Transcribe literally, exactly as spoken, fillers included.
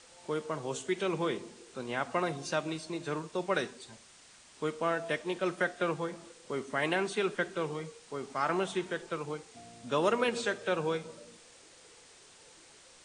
કોઈ પણ હોસ્પિટલ હોય તો ત્યાં પણ હિસાબનીસની જરૂર તો પડે જ છે. કોઈ પણ ટેકનિકલ ફેક્ટર હોય, કોઈ ફાઇનાન્શિયલ ફેક્ટર હોય, કોઈ ફાર્મસી ફેક્ટર હોય, ગવર્મેન્ટ સેક્ટર હોય,